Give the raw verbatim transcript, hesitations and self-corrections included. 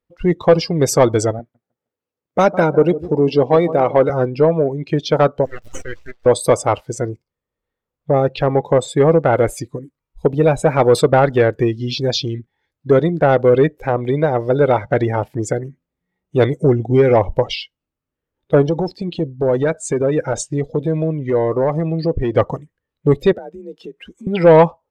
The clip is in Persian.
توی کارشون مثال بزنن. بعد درباره پروژه های در حال انجام و اینکه چقدر با راستا حرف بزنید و کم و کاستی ها رو بررسی کنید. خب یه لحظه حواسا برگرده، گیج نشیم. داریم درباره تمرین اول رهبری حرف میزنیم، یعنی الگوی راه باش. تا اینجا گفتیم که باید صدای اصلی خودمون یا راهمون رو پیدا کنیم. نکته بعدی اینه که تو این راه